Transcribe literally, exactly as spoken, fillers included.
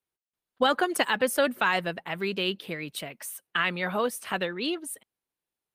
Welcome to episode five of Everyday Carry Chicks. I'm your host, Heather Reeves.